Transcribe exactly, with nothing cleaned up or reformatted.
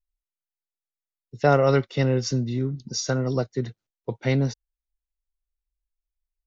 Without other candidates in view, the Senate elected Pupienus.